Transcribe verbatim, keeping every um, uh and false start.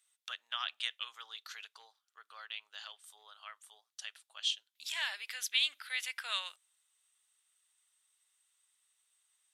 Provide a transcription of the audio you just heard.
but not get overly critical regarding the helpful and harmful type of question? Yeah, because being critical